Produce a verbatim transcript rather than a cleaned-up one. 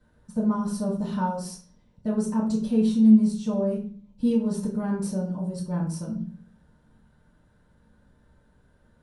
As the master of the house, there was abdication in his joy. He was the grandson of his grandson.